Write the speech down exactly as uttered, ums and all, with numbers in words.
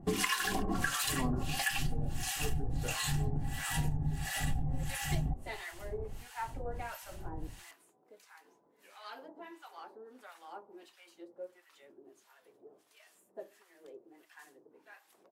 Center where you have to work out sometimes, and it's good times. Yeah. A lot of the times the locker rooms are locked, in which case you just go through the gym and it's not a big deal. Yes. Except when you're late, and then it kind of is a big deal.